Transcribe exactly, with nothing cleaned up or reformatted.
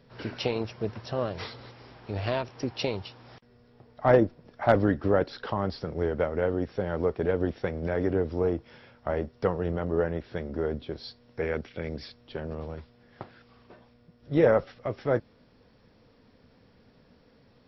to change with the times. You have to change. I have regrets constantly about everything. I look at everything negatively. I don't remember anything good, just bad things generally. Yeah, if, if I